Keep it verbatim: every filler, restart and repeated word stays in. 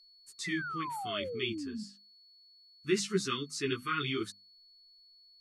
two point five meters. This results in a value of